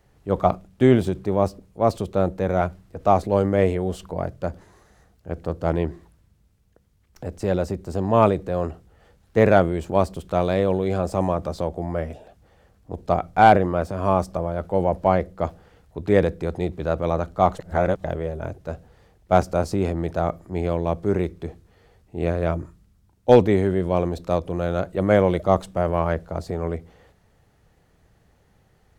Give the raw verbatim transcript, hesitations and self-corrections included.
joka tylsytti vastustajan terää ja taas loi meihin uskoa, että, että, tota, niin, että siellä sitten sen maaliteon terävyys vastustajalle ei ollut ihan sama taso kuin meillä. Mutta äärimmäisen haastava ja kova paikka, kun tiedettiin, että niitä pitää pelata kaksi kärkeä vielä, että päästään siihen, mitä, mihin ollaan pyritty. Ja, ja oltiin hyvin valmistautuneena ja meillä oli kaksi päivää aikaa. Siinä oli